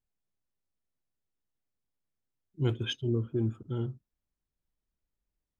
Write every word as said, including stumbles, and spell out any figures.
Ja, das stimmt auf jeden Fall.